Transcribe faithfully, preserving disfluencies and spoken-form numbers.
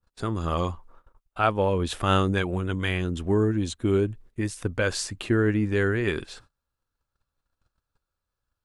Somehow, I've always found that when a man's word is good, it's the best security there is.